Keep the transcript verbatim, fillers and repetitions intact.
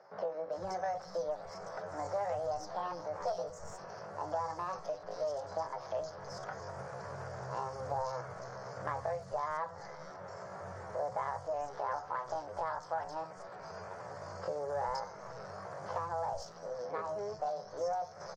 to the University of Missouri in Kansas City and got a master's degree in chemistry. And uh, my first job was out here in California. I came to California to uh, Channel eight, the United mm-hmm. States, U S